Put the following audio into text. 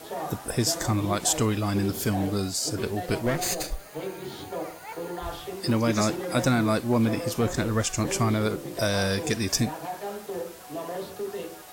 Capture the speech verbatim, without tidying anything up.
the, his kind of like storyline in the film was a little bit rushed. In a way, like, I don't know, like one minute he's working at a restaurant trying to uh, get the attention,